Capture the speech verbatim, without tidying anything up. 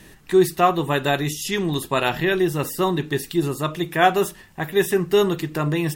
que o Estado vai dar estímulos para a realização de pesquisas aplicadas, acrescentando que também